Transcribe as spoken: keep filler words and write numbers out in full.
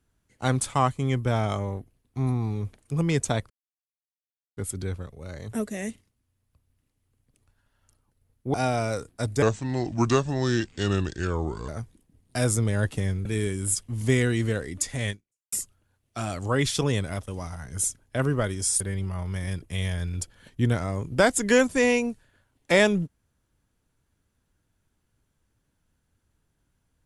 I'm talking about. Mm, let me attack this a different way. Okay. Uh, a de- definitely, we're definitely in an era as American that is very, very tense, uh, racially and otherwise. Everybody's at any moment, and you know that's a good thing. And